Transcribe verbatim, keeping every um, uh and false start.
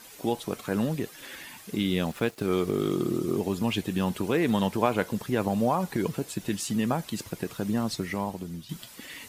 courtes, soit très longues. Et en fait, euh, heureusement, j'étais bien entouré et mon entourage a compris avant moi que en fait, c'était le cinéma qui se prêtait très bien à ce genre de musique.